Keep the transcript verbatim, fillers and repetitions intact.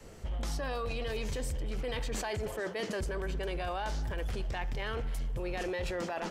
So, you know, you've just, you've been exercising for a bit, those numbers are gonna go up, kind of peak back down, and we gotta measure about